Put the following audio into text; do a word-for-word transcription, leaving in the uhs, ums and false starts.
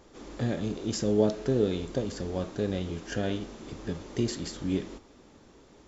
uh it's a water you thought it's a water then you try the taste is weird